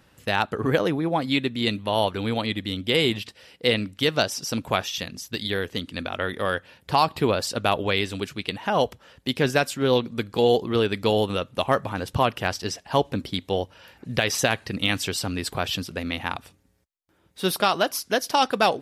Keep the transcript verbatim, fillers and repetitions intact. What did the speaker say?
that, but really we want you to be involved and we want you to be engaged and give us some questions that you're thinking about, or, or talk to us about ways in which we can help, because that's real the goal, really the goal, the, the heart behind this podcast is helping people dissect and answer some of these questions that they may have. So Scott, let's let's talk about